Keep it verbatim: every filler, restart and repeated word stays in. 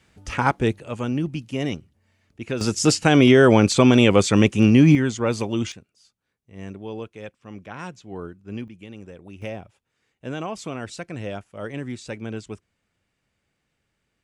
topic of a new beginning, because it's this time of year when so many of us are making New Year's resolutions. And we'll look at, from God's Word, the new beginning that we have. And then also in our second half, our interview segment is with